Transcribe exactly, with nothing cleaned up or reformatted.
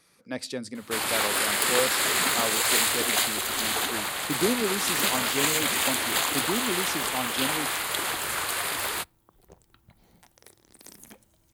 NextGen's going to break that all down for us. Uh, we're getting ready to do game three. The game releases on January twentieth. The game releases on January